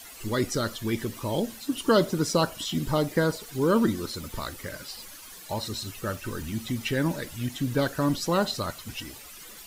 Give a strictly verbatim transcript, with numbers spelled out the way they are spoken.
The White Sox Wake-Up Call. Subscribe to the Sox Machine Podcast wherever you listen to podcasts. Also subscribe to our YouTube channel at youtube.com slash Sox Machine.